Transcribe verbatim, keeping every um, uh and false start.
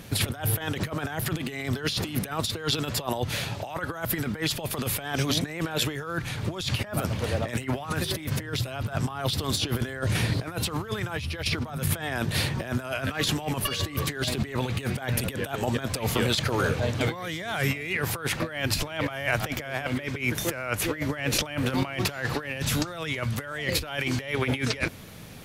For that fan to come in after the game, there's Steve downstairs in the tunnel, autographing the baseball for the fan, whose name, as we heard, was Kevin. And he wanted Steve Pearce to have that milestone souvenir. And that's a really nice gesture by the fan, and a, a nice moment for Steve Pearce to be able to give back, to get that memento from his career. Well, yeah, you hit your first Grand Slam. I, I think I have maybe uh, three Grand Slams in my entire career. And it's really a very exciting day when you get